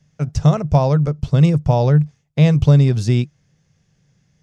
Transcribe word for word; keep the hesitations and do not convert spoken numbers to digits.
a ton of Pollard, but plenty of Pollard and plenty of Zeke.